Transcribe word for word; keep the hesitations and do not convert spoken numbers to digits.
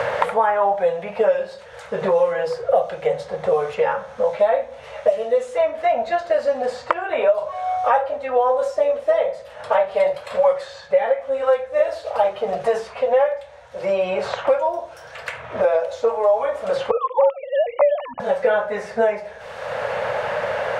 fly open because the door is up against the door jamb, okay? And in this same thing, just as in the studio, I can do all the same things. I can work statically like this. I can disconnect the swivel, the silver O-ring from the swivel. I've got this nice